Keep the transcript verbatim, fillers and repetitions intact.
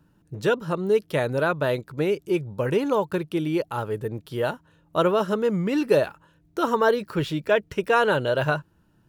जब हमने कैनरा बैंक में एक बड़े लॉकर के लिए आवेदन किया और वह हमें मिल गया तो हमारी खुशी का ठिकाना न रहा।